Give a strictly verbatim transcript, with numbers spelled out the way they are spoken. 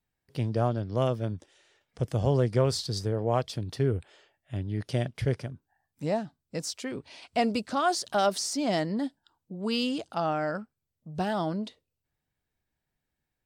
Looking down in love, and but the Holy Ghost is there watching too, and you can't trick him. Yeah, it's true. And because of sin, we are bound